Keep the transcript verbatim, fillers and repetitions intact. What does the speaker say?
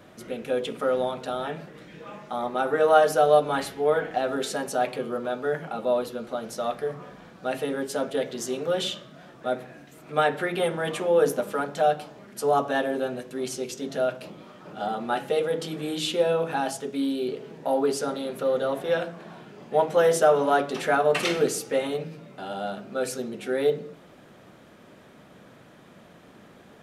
He's been coaching for a long time. Um, I realized I love my sport ever since I could remember. I've always been playing soccer. My favorite subject is English. My, my pregame ritual is the front tuck. It's a lot better than the three sixty tuck. Uh, my favorite T V show has to be Always Sunny in Philadelphia. One place I would like to travel to is Spain, uh, mostly Madrid.